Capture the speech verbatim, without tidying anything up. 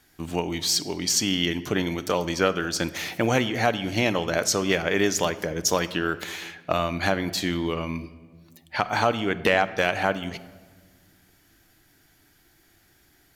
of what we what we see and putting them with all these others, and and how do you how do you handle that? So yeah, it is like that. It's like you're um, having to um, how how do you adapt that? How do you